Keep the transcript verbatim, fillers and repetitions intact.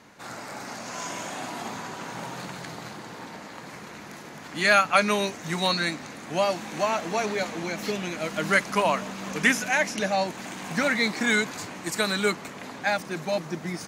Yeah, I know you're wondering why why why we are we are filming a, a wrecked car. But this is actually how Jürgen Krut is gonna look after Bob the Beast